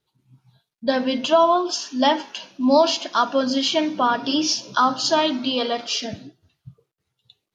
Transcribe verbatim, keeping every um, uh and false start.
The withdrawals left most opposition parties outside the election.